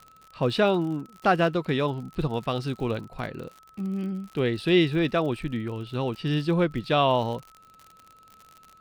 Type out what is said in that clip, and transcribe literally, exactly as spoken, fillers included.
好像大家都可以用不同的方式过得很快乐。嗯，对，所以所以当我去旅游的时候，其实就会比较